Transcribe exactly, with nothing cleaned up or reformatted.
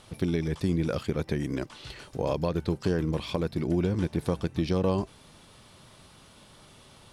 في الليلتين الأخيرتين. وبعد توقيع المرحلة الأولى من اتفاق التجارة